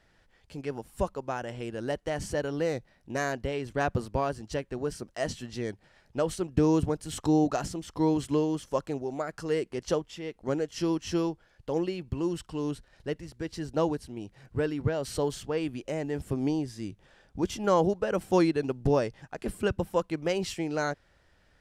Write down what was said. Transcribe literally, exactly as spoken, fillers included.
Can give a fuck about a hater, let that settle in. Nowadays, rappers' bars injected with some estrogen. Know some dudes went to school, got some screws loose. Fucking with my clique, get your chick, run a choo-choo. Don't leave blues clues, let these bitches know it's me. Really real, so swavy, and infameezy. What you know, who better for you than the boy? I can flip a fucking mainstream line.